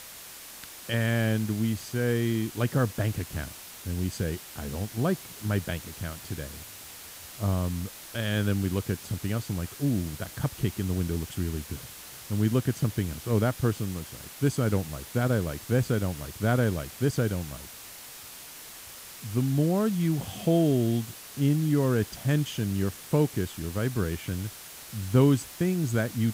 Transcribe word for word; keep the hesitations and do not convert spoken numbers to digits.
and we say, like our bank account, and we say, I don't like my bank account today. Um, and then we look at something else and like, ooh, that cupcake in the window looks really good. And we look at something else. Oh, that person looks like this. I don't like that. I like this. I don't like that. I like this. I don't like. The more you hold in your attention, your focus, your vibration, those things that you